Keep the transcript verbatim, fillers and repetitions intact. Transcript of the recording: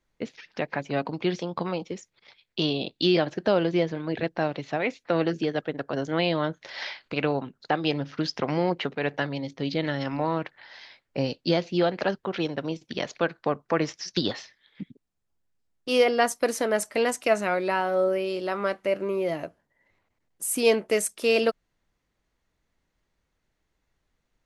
pues, ya casi va a cumplir cinco meses. Eh, y digamos que todos los días son muy retadores, ¿sabes? Todos los días aprendo cosas nuevas, pero también me frustro mucho, pero también estoy llena de amor. Eh, y así van transcurriendo mis días por, por, por estos días. Y de las personas con las que has hablado de la maternidad, ¿sientes que lo